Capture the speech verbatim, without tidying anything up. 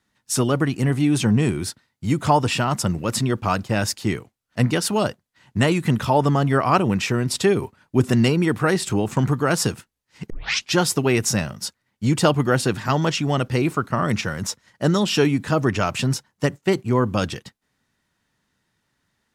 Celebrity interviews or news, you call the shots on what's in your podcast queue. And guess what? Now you can call them on your auto insurance too with the Name Your Price tool from Progressive. It's just the way it sounds. You tell Progressive how much you want to pay for car insurance, and they'll show you coverage options that fit your budget.